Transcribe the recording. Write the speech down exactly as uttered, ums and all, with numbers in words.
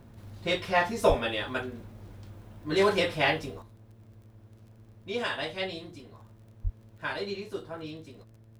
เทปแคสที่ส่งมาเนี่ยมันมันเรียกว่าเทปแคสจริงเหรอนี่หาได้แค่นี้จริงๆเหรอหาได้ดีที่สุดเท่านี้จริงๆเหรอ